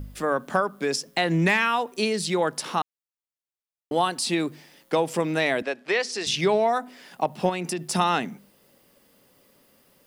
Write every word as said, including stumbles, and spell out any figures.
for a purpose, and now is your time. I want to go from there, that this is your appointed time.